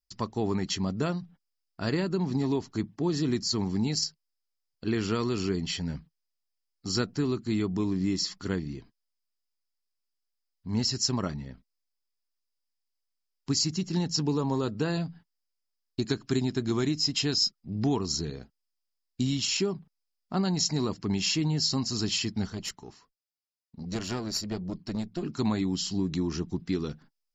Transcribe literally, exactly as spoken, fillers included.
спакованный чемодан, а рядом в неловкой позе лицом вниз лежала женщина. Затылок ее был весь в крови. Месяцем ранее. Посетительница была молодая и, как принято говорить сейчас, борзая. И еще она не сняла в помещении солнцезащитных очков. Держала себя, будто не только мои услуги уже купила,